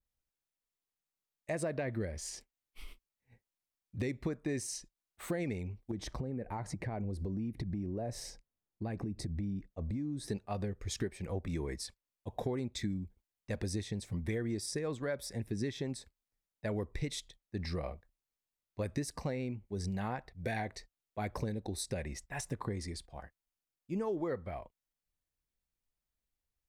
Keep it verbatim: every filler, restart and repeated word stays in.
As I digress, they put this framing, which claimed that Oxycontin was believed to be less likely to be abused than other prescription opioids, according to depositions from various sales reps and physicians that were pitched the drug. But this claim was not backed by clinical studies. That's the craziest part. You know what we're about.